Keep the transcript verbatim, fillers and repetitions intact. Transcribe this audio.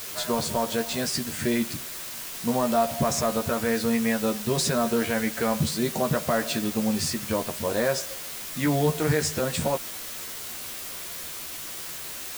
O asfalto já tinha sido feito no mandato passado através de uma emenda do senador Jaime Campos e contrapartida do município de Alta Floresta, e o outro restante falta.